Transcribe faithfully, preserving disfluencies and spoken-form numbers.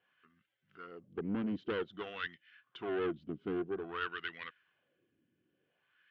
the the money starts going towards the favorite or wherever they want to.